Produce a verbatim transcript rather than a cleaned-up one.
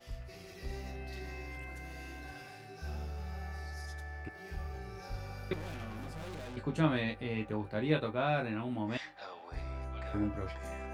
Escúchame, eh, ¿te gustaría tocar en algún momento? ¿Algún proyecto?